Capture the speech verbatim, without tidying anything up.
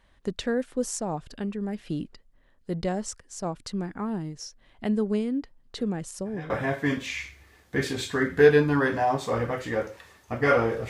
The turf was soft under my feet, the dusk soft to my eyes, and the wind to my soul. I have a half inch, basically a straight bit in there right now, so I've actually got, I've got a, a